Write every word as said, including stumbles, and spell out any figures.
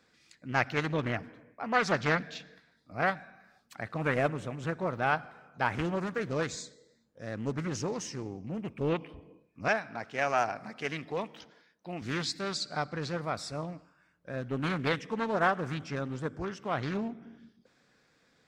naquele momento. Mas mais adiante, não é? É, convenhamos, vamos recordar da Rio noventa e dois. É, mobilizou-se o mundo todo, não é? Naquela, naquele encontro, com vistas à preservação é, do meio ambiente, comemorado vinte anos depois com a Rio